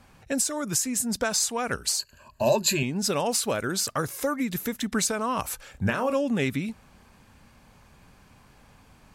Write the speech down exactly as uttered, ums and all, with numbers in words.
And so are the season's best sweaters. All jeans and all sweaters are thirty to fifty percent off, now at Old Navy.